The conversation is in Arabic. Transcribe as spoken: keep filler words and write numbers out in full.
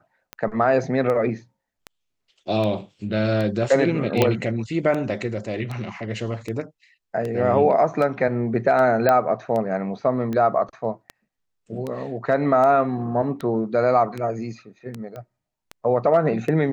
كان معاه ياسمين رئيس. اه ده ده كان فيلم ال- يعني، هو كان فيه باندا كده تقريبا او حاجه شبه كده. ايوه، هو كان اصلا كان بتاع لعب اطفال، يعني مصمم لعب اطفال. و- وكان معاه مامته دلال عبد العزيز في الفيلم ده. هو طبعا الفيلم